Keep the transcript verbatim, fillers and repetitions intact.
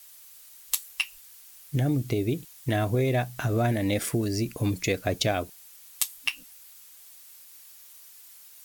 Namutebi n'ahwera abaana n'effuuzi omu kicweka kyabwe.